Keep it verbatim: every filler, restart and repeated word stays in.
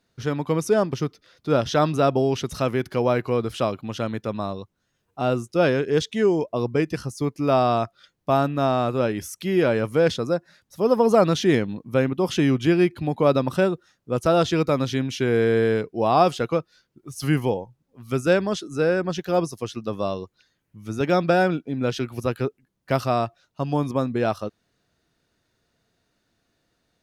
שבמקום מסוים, פשוט, אתה יודע, שם זה היה ברור שצריך להביא את קוואי כל עוד אפשר, כמו שעמית אמר. אז, אתה יודע, יש כאילו הרבה התייחסות לפן, אתה יודע, העסקי, היבש, הזה. בסופו של דבר זה אנשים, ואני בטוח שיוג'ירי, כמו כל אדם אחר, רצה להשאיר את האנשים שהוא אהב, שהכל סביבו. וזה מה, זה מה שקרה בסופו של דבר. וזה גם בעיה אם להשאיר קבוצה ככה המון זמן ביחד.